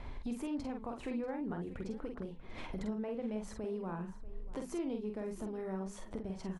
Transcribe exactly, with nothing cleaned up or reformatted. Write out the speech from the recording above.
You seem to have got through your own money pretty quickly, and to have made a mess where you are. The sooner you go somewhere else, the better.